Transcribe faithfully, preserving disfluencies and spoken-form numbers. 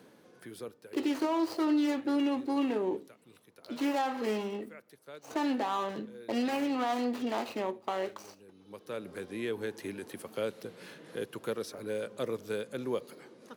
It is also near Bunu Bunu, Jiravin, Sundown, and Marineland National Parks. المطالب هذه وهذه الاتفاقات تكرس على أرض الواقع.